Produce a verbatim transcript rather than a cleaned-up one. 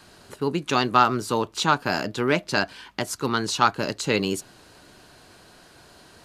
We'll be joined by Mzor Chaka, Director at Schoeman Chaka Attorneys.